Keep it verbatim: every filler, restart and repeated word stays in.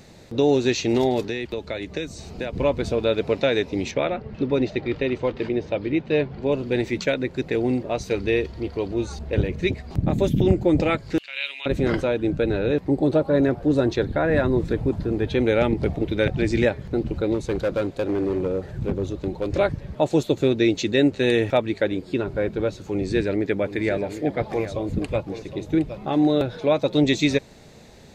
douăzeci și nouă de localități de aproape sau de depărtare de Timișoara, după niște criterii foarte bine stabilite, vor beneficia de câte un astfel de microbuz electric. A fost un contract care are o mare finanțare din P N R R, un contract care ne-a pus la încercare. Anul trecut, în decembrie, eram pe punctul de a rezilia, pentru că nu se încadra în termenul prevăzut în contract. Au fost o fel de incidente, fabrica din China care trebuia să furnizeze anumite baterii la foc, acolo s-au întâmplat niște chestiuni. Am luat atunci decizia